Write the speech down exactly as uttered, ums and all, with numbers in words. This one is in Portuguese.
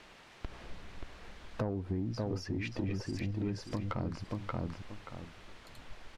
Talvez, Talvez você esteja sendo espancado, espancado, espancado.